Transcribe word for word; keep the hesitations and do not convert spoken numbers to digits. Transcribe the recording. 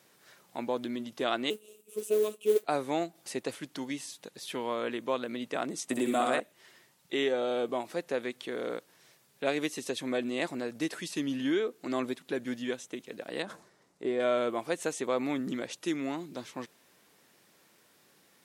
en bord de Méditerranée. Il faut savoir qu'avant, cet afflux de touristes sur euh, les bords de la Méditerranée, c'était des marais. Et euh, bah, en fait, avec euh, l'arrivée de ces stations balnéaires, on a détruit ces milieux, on a enlevé toute la biodiversité qu'il y a derrière. Et euh, bah, en fait, ça, c'est vraiment une image témoin d'un changement.